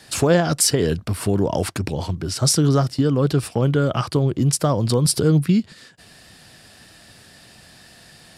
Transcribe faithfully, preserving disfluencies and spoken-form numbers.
vorher erzählt, bevor du aufgebrochen bist? Hast du gesagt, hier Leute, Freunde, Achtung, Insta und sonst irgendwie?